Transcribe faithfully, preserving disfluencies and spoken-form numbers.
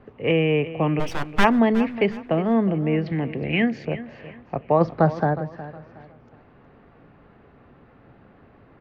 é, quando só está manifestando mesmo a doença, após passar